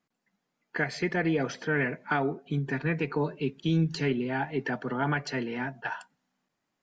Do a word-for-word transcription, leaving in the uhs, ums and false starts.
Kazetari australiar hau interneteko ekintzailea eta programatzailea da.